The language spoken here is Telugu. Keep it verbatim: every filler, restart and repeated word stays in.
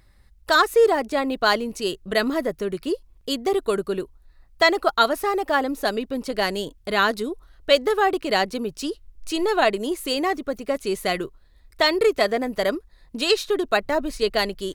కాశీరాజ్యాన్ని పాలించే బ్రహ్మదత్తుడికి ఇద్దరు కొడుకులు. తనకు అవసానకాలం సమీపించగానే రాజు పెద్దవాడికి రాజ్యమిచ్చి, చిన్నవాడిని సేనాధిపతిగా చేశాడు. తండ్రి తదనంతరం జ్యేష్ఠుడి పట్టాభిషేకానికి